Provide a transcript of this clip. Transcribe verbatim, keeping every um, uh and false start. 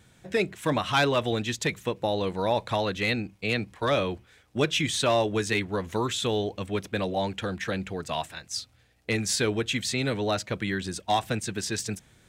I think from a high level, and just take football overall, college and, and pro, what you saw was a reversal of what's been a long-term trend towards offense. And so what you've seen over the last couple of years is offensive assistants